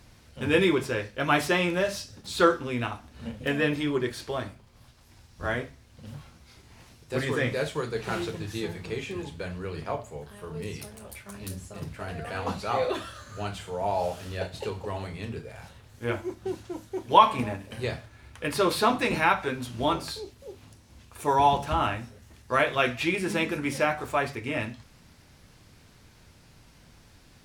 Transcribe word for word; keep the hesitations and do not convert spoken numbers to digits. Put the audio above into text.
And then he would say, am I saying this? Certainly not. And then he would explain. Right? That's what do you where, think? That's where the concept of deification has been really helpful for me in, in trying to balance out once for all and yet still growing into that. Yeah. Walking in it. Yeah. And so something happens once for all time, right? Like Jesus ain't going to be sacrificed again.